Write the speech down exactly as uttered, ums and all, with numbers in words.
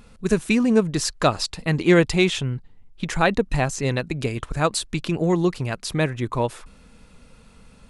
With a feeling of disgust and irritation, he tried to pass in at the gate without speaking or looking at Smerdyakov.